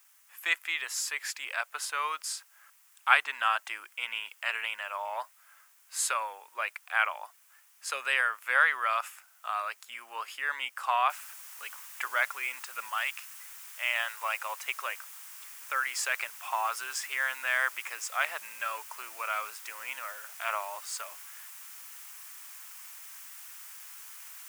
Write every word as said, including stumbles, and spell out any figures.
fifty to sixty episodes, I did not do any editing at all. So, like, at all. So they are very rough. Uh, like, you will hear me cough, like, directly into the mic, and, like, I'll take, like, thirty second pauses here and there, because I had no clue what I was doing, or at all, so...